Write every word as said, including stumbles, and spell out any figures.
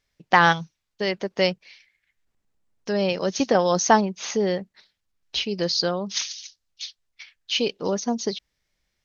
当，对对对对，我记得我上一次去的时候，去我上次去。